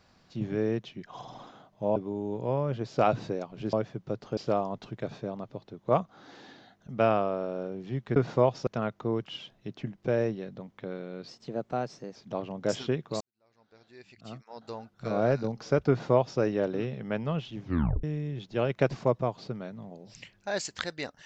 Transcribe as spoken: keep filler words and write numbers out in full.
Tu y vas, tu... Oh, c'est beau, oh, j'ai ça à faire. J'ai ça, il fait pas très ça, un truc à faire, n'importe quoi. Bah, euh, vu que de force, tu as un coach et tu le payes, donc euh, si tu vas pas, c'est c'est de l'argent C'est gâché, quoi. c'est de l'argent perdu, Hein. effectivement. Donc, euh, Ouais, donc ça te force à y aller. Et maintenant, j'y vais, je dirais, quatre fois par semaine, en gros. ah, c'est très bien.